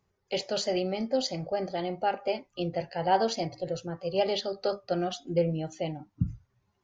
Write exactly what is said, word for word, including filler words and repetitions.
Estos sedimentos se encuentran en parte intercalados entre los materiales autóctonos del Mioceno.